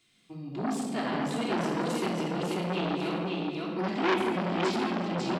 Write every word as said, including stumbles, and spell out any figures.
Un boost alle sue risorse di meglio, meglio, una